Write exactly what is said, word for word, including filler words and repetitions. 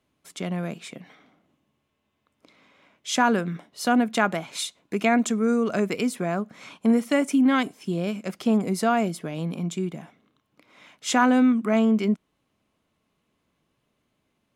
generation. Shallum, son of Jabesh, began to rule over Israel in the thirty-ninth year of King Uzziah's reign in Judah. Shallum reigned in